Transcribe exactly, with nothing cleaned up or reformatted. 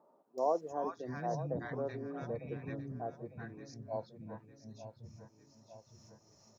George Harrison had temporarily left the group at the release of "Monkey Tea".